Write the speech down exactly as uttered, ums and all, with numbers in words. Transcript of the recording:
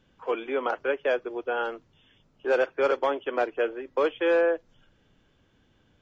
کلی رو مطرح کرده بودن که در اختیار بانک مرکزی باشه